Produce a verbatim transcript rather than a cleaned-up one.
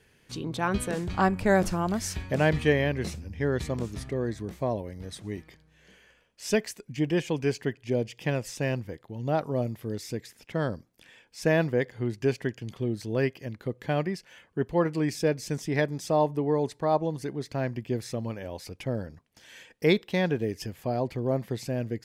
Jean Johnson. I'm Kara Thomas. And I'm Jay Anderson, and here are some of the stories we're following this week. Sixth Judicial District Judge Kenneth Sandvik will not run for a sixth term. Sandvik, whose district includes Lake and Cook counties, reportedly said since he hadn't solved the world's problems, it was time to give someone else a turn. Eight candidates have filed to run for Sandvik's